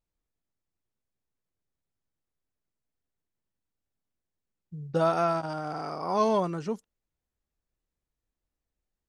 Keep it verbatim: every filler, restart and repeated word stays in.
ده اه انا شفت.